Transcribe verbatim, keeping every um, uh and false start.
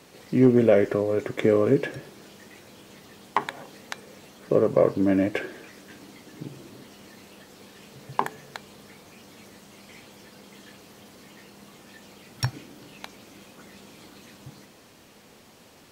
U V light over to cure it for about a minute.